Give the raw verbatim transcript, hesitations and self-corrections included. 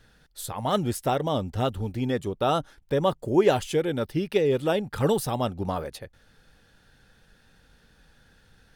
સામાન વિસ્તારમાં અંધાધૂંધીને જોતાં, તેમાં કોઈ આશ્ચર્ય નથી કે એરલાઇન ઘણો સામાન ગુમાવે છે.